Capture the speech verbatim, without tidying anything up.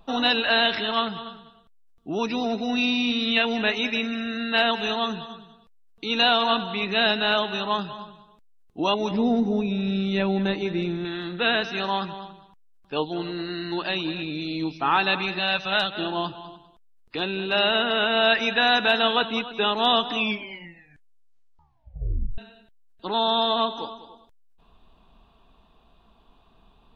الآخرة وجوه يومئذ ناظرة إلى ربها ناظرة ووجوه يومئذ باسرة تظن أن يفعل بها فاقرة كلا إذا بلغت التراقي راق